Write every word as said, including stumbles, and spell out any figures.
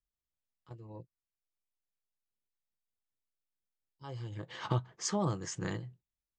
あの、はいはいはい。あ、そうなんですね。